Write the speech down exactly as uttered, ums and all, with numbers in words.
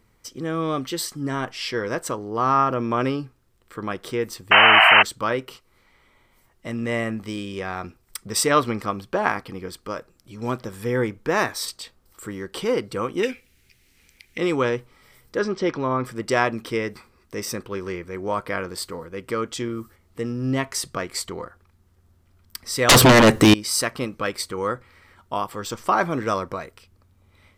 you know, I'm just not sure. That's a lot of money for my kid's very first bike. And then the um, the salesman comes back and he goes, but you want the very best for your kid, don't you? Anyway, doesn't take long for the dad and kid. They simply leave. They walk out of the store. They go to the next bike store. Salesman at the second bike store offers a five hundred dollars bike.